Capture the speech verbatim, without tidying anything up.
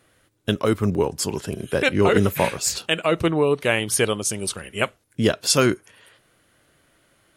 an open world sort of thing that an you're open, in the forest. An open world game set on a single screen. Yep. Yeah. So